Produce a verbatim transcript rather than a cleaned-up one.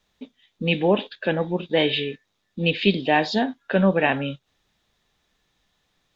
ni bord que no bordegi, ni fill d'ase que no brami.